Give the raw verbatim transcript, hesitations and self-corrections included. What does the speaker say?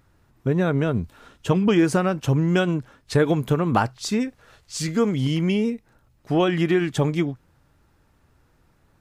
왜냐하면 정부 예산안 전면 재검토는 마치 지금 이미 구월 일일 정기국